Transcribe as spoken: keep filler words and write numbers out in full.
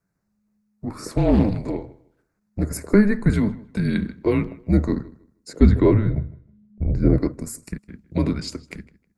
あ、そうなんだ。なんか世界陸上って、ある、なんか近々あるんじゃなかったっすっけ？まだでしたっけ？